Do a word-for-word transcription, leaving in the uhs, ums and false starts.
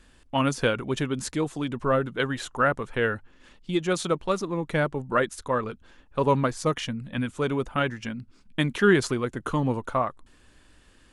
On his head, which had been skillfully deprived of every scrap of hair, he adjusted a pleasant little cap of bright scarlet, held on by suction and inflated with hydrogen, and curiously like the comb of a cock.